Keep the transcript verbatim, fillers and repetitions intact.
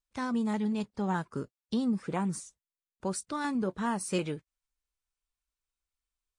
ターミナルネットワーク、インフランス。ポスト&パーセル。